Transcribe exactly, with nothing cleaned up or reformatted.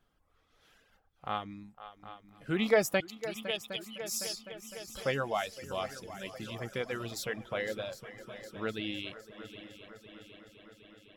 Um, who do you guys think, who do you guys think, player-wise, for Boston? Like, did you think that there was a certain player that really